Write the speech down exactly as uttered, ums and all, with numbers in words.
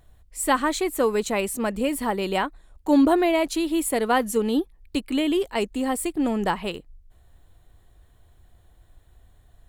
सहाशे चव्वेचाळीस मध्ये झालेल्या कुंभमेळ्याची ही सर्वात जुनी टिकलेली ऐतिहासिक नोंद आहे.